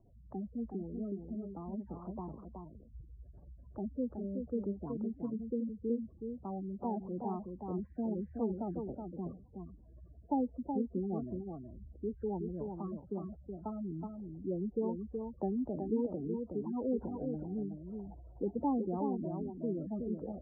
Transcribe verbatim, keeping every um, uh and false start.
感谢主又一天的保守和带领，感谢主借着小牧师的先知把我们带回到我们身为受造的本相，再一次提醒我们，其实我们有发现、发明、研究等等优等于其他物种的能力，也不代表我们是有智慧。